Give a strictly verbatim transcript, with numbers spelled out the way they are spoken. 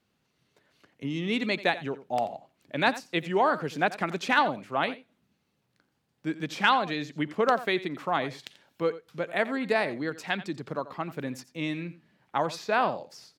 And you need to make that your all. And that's, if you are a Christian, that's kind of the challenge, right? The, the challenge is we put our faith in Christ, but, but every day we are tempted to put our confidence in ourselves.